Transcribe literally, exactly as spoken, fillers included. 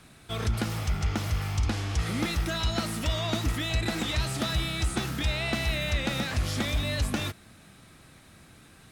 Металлозвон, верен я своей судьбе.